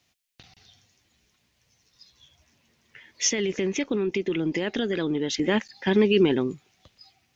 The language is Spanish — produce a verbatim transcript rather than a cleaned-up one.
Se licenció con un título en teatro de la Universidad Carnegie Mellon.